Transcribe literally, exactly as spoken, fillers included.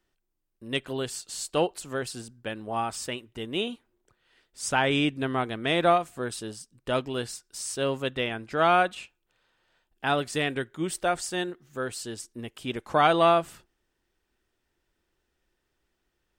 Nicholas Stoltz versus Benoit Saint-Denis. Said Nurmagomedov versus Douglas Silva de Andrade. Alexander Gustafsson versus Nikita Krylov.